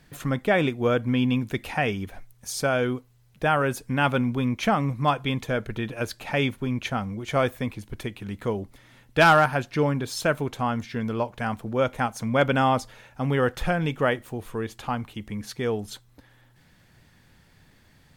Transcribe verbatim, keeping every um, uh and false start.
from a Gaelic word meaning the cave. So Dara's Navan Wing Chun might be interpreted as Cave Wing Chun, which I think is particularly cool. Dara has joined us several times during the lockdown for workouts and webinars, and we are eternally grateful for his timekeeping skills.